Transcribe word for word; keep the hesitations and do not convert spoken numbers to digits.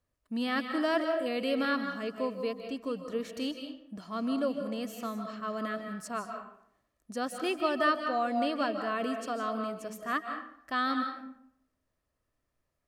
macular oedema भएको व्यक्तिको दृष्टि धमिलो हुने सम्भावना हुन्छ, जसले गर्दा पढ्ने वा गाडी चलाउने जस्ता काम